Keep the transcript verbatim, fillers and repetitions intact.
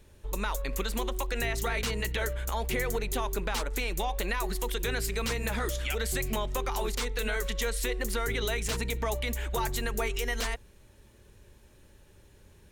him out and put his motherfucking ass right in the dirt. I don't care what he talking about. If he ain't walking out, his folks are gonna see him in the hearse. Yep. With a sick motherfucker, always get the nerve to just sit and observe your legs as they get broken, watching and waiting and laughing.